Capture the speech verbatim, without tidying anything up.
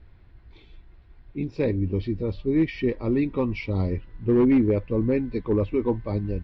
In seguito si trasferisce a Lincolnshire, dove vive attualmente con la sua compagna